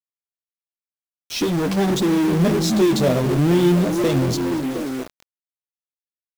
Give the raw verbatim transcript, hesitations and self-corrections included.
She recounted in immense detail the mean things